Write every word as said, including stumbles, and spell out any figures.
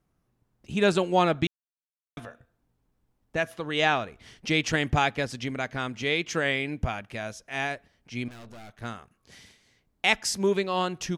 he doesn't want to be ever. That's the reality. J Train Podcast at gmail dot com. J Train Podcast at gmail dot com. X moving on to